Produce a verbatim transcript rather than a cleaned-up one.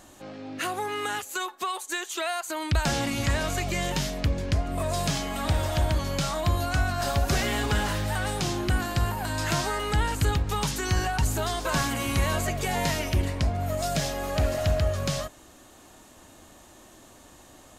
How am I supposed to trust somebody else again? Oh no, no. Where am I? How am I? How am I supposed to love somebody else again?